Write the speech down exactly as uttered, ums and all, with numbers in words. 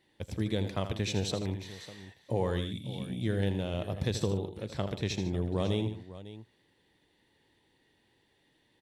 a three-gun competition or something, or you're in a, a pistol competition and you're running,